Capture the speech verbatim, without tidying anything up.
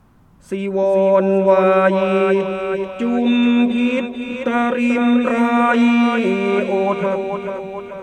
สิวรวายจุมพิษตริมไรโอท